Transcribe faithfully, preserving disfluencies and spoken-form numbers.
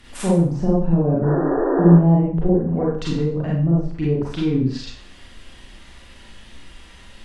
For himself, however, he had important work to do and must be excused.